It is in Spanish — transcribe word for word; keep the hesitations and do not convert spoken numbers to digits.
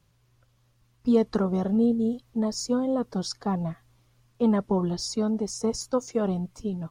Pietro Bernini nació en la Toscana, en la población de Sesto Fiorentino.